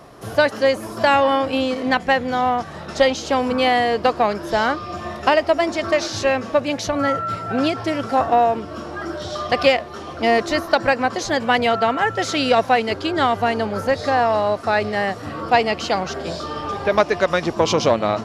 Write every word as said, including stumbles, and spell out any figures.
Coś, co jest stałą i na pewno częścią mnie do końca, ale to będzie też powiększone nie tylko o takie czysto pragmatyczne dbanie o dom, ale też i o fajne kino, o fajną muzykę, o fajne, fajne książki. Tematyka będzie poszerzona.